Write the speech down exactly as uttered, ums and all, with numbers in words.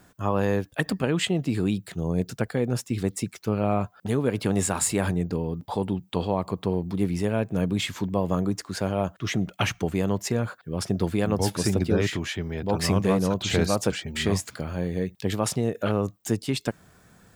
Ale aj to prerušenie tých lík, no, je to taká jedna z tých vecí, ktorá neuveriteľne zasiahne do chodu toho, ako to bude vyzerať. Najbližší futbal v Anglicku sa hrá, tuším, až po Vianociach. Vlastne do Vianoc Boxing v podstate Day, už... tuším, je to. Boxing no, Day, no, tuším dvadsaťšesť, hej, hej. Takže vlastne uh, to je tiež tak